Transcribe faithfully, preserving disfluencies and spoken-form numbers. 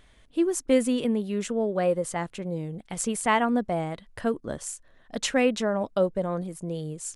He was busy in the usual way this afternoon as he sat on the bed, coatless, a trade journal open on his knees.